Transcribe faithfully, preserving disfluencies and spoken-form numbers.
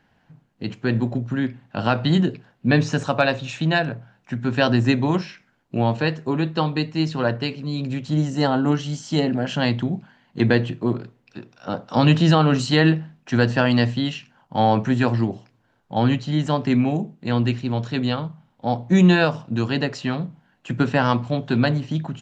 Et tu peux être beaucoup plus rapide, même si ça ne sera pas la fiche finale. Tu peux faire des ébauches où en fait, au lieu de t'embêter sur la technique d'utiliser un logiciel, machin et tout, et ben tu, euh, euh, en utilisant un logiciel, tu vas te faire une affiche en plusieurs jours. En utilisant tes mots et en décrivant très bien, en une heure de rédaction, tu peux faire un prompt magnifique où tu